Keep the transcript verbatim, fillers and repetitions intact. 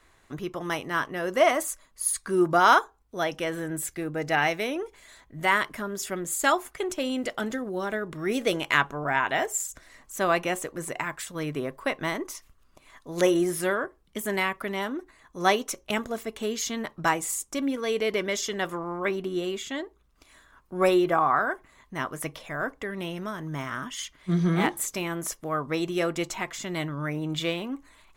People might not know this. Scuba, like as in scuba diving, that comes from self-contained underwater breathing apparatus. So I guess it was actually the equipment. LASER is an acronym. Light amplification by stimulated emission of radiation. Radar, that was a character name on MASH. Mm-hmm. That stands for radio detection and ranging.